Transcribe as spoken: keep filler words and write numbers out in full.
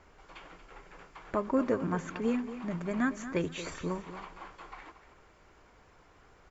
Погода в Москве на двенадцатое число.